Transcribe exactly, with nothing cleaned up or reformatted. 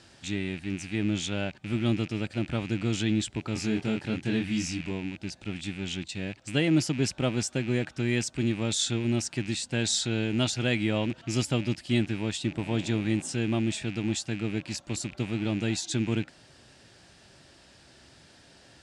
dzieje, więc wiemy, że wygląda to tak naprawdę gorzej niż pokazuje to ekran telewizji, bo to jest prawdziwe życie. Zdajemy sobie sprawę z tego, jak to jest, ponieważ u nas kiedyś też nasz region został dotknięty właśnie powodzią, więc mamy świadomość tego, w jaki sposób to wygląda i z czym boryka